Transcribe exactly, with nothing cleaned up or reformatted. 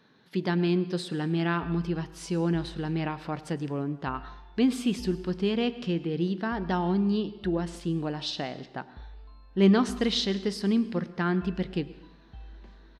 affidamento sulla mera motivazione o sulla mera forza di volontà, bensì sul potere che deriva da ogni tua singola scelta. Le nostre scelte sono importanti perché